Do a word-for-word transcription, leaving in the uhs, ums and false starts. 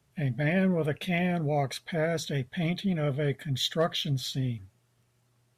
A man with a can walks past a painting of a construction scene.